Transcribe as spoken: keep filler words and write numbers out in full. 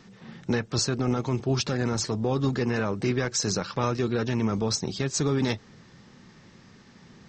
Neposredno nakon puštanja na slobodu, general Divjak se zahvalio građanima Bosne i Hercegovine